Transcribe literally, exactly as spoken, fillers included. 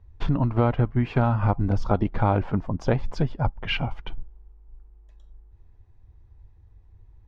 und Wörterbücher haben das Radikal fünfundsechzig abgeschafft.